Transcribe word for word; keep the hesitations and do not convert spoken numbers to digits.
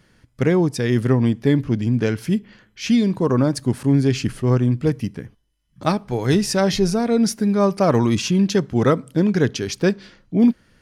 preoți ai vreunui templu din Delphi și încoronați cu frunze și flori împletite. Apoi se așezară în stânga altarului și începură, în grecește, un